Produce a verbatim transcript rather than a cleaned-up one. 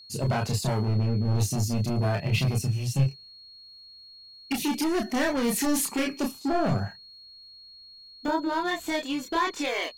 about to start reading notices you do that, and she gets up and she's like, if you do it that way, it's going to scrape the floor. But Mama said use butter.